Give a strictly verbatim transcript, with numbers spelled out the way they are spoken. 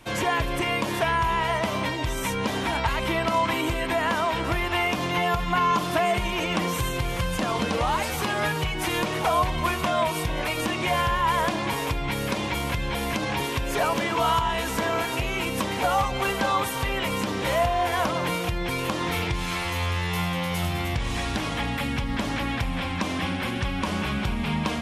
Drifting fast, I can only hear them breathing in my face. Tell me why is there a need to cope with those feelings again? Tell me why is there a need to cope with those feelings again?